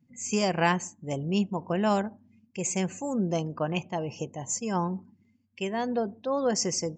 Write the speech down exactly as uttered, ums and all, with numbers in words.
sierras del mismo color que se funden con esta vegetación, quedando todo ese sector